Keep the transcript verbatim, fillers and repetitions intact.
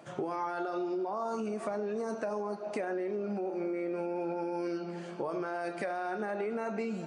وعلى الله فليتوكل المؤمنون وما كان لنبي